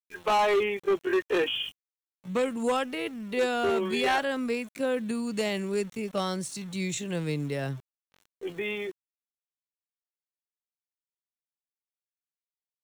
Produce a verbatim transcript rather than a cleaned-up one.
by the British. But what did uh, so, B R. Yeah. Ambedkar do then with the Constitution of India? The